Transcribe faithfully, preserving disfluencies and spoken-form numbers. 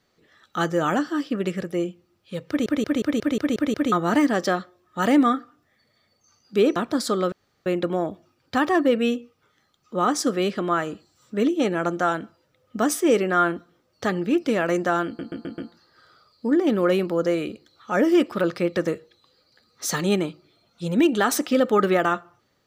அது அழகாகி விடுகிறதே. எப்படி இப்படி இப்படி இப்படி இப்படி இப்படி இப்படி இப்படி வரேன் ராஜா, வரேம்மா. பேபி டாட்டா சொல்ல வேண்டுமோ? டாடா பேபி. வாசு வேகமாய் வெளியே நடந்தான். பஸ் ஏறினான். தன் வீட்டை அடைந்தான். உள்ளே நுழையும் போதே அழுகை குரல் கேட்டது. சனியனே, இனிமே கிளாஸை கீழே போடுவியாடா?